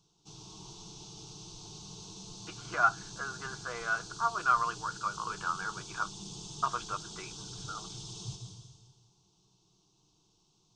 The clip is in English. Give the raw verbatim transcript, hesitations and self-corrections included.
Yeah, I was gonna say, uh, it's probably not really worth going all the way down there, but you have other stuff in Dayton, so...